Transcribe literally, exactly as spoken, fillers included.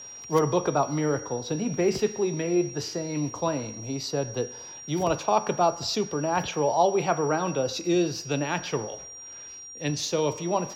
wrote a book about miracles, and he basically made the same claim. He said that you want to talk about the supernatural, all we have around us is the natural. And so if you want to